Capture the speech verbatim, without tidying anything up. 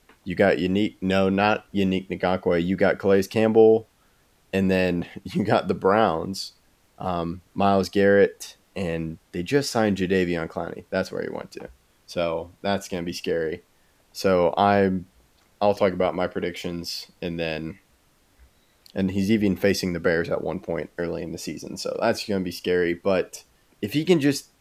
You got Unique. No, not Unique Ngakoue. You got Calais Campbell. And then you got the Browns, um, Myles Garrett. And they just signed Jadeveon Clowney. That's where he went to. So that's going to be scary. So I'm, I'll talk about my predictions. And then, and he's even facing the Bears at one point early in the season. So that's going to be scary. But if he can just